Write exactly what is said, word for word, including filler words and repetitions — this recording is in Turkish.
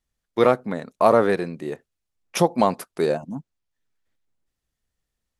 Bırakmayın, ara verin diye. Çok mantıklı yani.